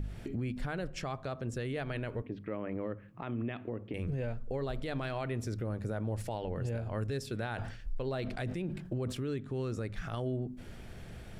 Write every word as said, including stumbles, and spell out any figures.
We kind of chalk up and say, yeah, my network is growing, or I'm networking, yeah. or like, yeah, my audience is growing because I have more followers yeah. now, or this or that. But like, I think what's really cool is like how